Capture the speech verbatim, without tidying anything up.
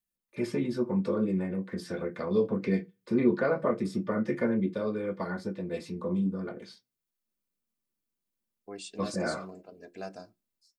¿Qué se hizo con todo el dinero que se recaudó? Porque te digo, cada participante, cada invitado debe pagar setenta y cinco mil dólares. Uy, O no, es que es un sea, montón de plata.